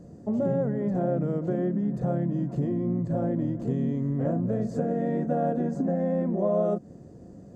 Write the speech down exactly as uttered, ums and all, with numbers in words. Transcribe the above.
Mary had a baby, tiny king, tiny king, and they say that his name was